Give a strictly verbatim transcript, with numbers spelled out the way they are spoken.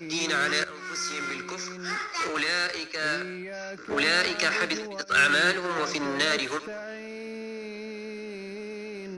الدين على أنفسهم بالكفر أولئك أولئك حبطت أعمالهم وفي النار هم